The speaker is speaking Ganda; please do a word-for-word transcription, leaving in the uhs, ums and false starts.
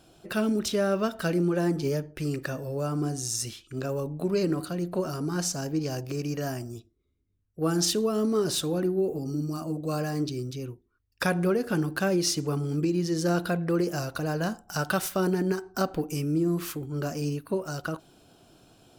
Kaamutyaba kali mu langi eya ppinka ow'amazzi nga waggulu eno kaliko amaaso abiri ageeriraanye. Wansi w'amaaso waliwo omumwa ogwa langi enjeru. Kaddole kano kaayisibwa mu mbiriizi z'akaddole akalala akafaanana apo emmyufu nga eriko aka